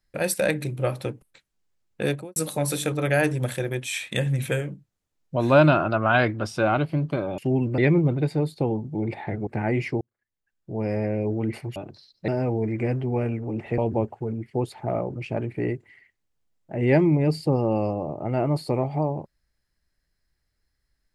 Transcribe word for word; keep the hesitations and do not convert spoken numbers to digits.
عايز تأجل براحتك. آه، كويس ب خمستاشر درجة عادي، ما خربتش يعني، فاهم. والله انا انا معاك، بس عارف انت طول ايام المدرسه يا اسطى والحاجه وتعايشه و- والفسحه والجدول والحسابك والفسحه ومش عارف ايه. ايام يا اسطى، انا انا الصراحه